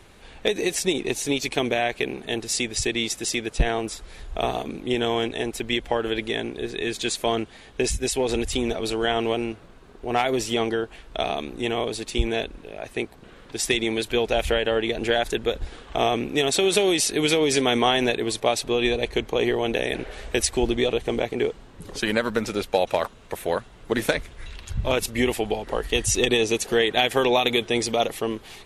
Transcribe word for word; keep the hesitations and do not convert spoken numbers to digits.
It, it's neat. It's neat to come back and, and to see the cities, to see the towns, um, you know, and, and to be a part of it again is, is just fun. This this wasn't a team that was around when when I was younger. Um, you know, it was a team that I think the stadium was built after I'd already gotten drafted. But um, you know, so it was always it was always in my mind that it was a possibility that I could play here one day, and it's cool to be able to come back and do it. So you've never been to this ballpark before. What do you think? Oh, it's a beautiful ballpark. It's it is. It's great. I've heard a lot of good things about it from